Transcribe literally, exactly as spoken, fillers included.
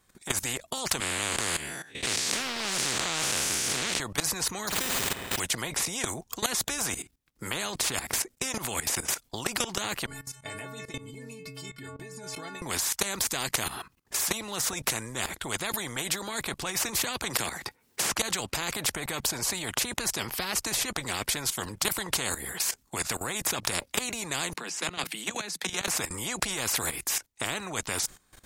is the ultimate. Your business more efficient, which makes you less busy. Mail checks, invoices, legal documents, and everything you need to keep your business running with Stamps dot com. Seamlessly connect with every major marketplace and shopping cart. Schedule package pickups and see your cheapest and fastest shipping options from different carriers, with rates up to eighty-nine percent off U S P S and U P S rates. And with this